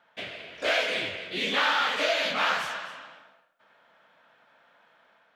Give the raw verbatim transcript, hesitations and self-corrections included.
y nadie más.